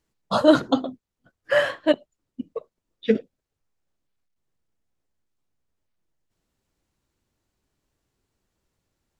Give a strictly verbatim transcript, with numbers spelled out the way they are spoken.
就